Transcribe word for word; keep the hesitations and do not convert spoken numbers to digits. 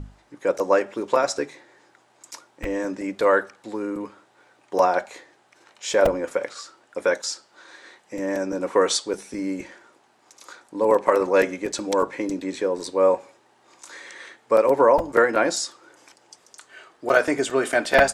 We've got the light blue plastic and the dark blue black shadowing effects effects and then of course with the lower part of the leg you get some more painting details as well. But overall, very nice. What I think is really fantastic